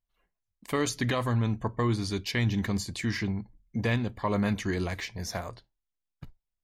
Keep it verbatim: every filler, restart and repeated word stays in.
First the government proposes a change in constitution, then a parliamentary election is held.